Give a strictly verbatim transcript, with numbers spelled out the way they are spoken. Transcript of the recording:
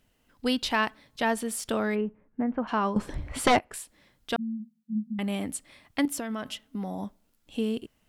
WeChat, Jazz's story, mental health, sex, job, finance, and so much more. Here